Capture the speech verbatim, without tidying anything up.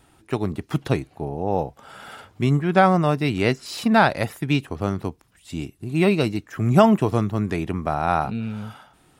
쪽은 이제 붙어 있고 민주당은 어제 옛 신화 에스비 조선소 부지 여기가 이제 중형 조선소인데 이른바 음.